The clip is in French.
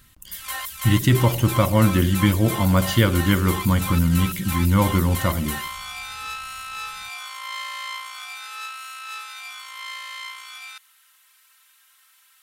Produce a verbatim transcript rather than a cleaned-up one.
Il était porte-parole des libéraux en matière de développement économique du nord de l'Ontario.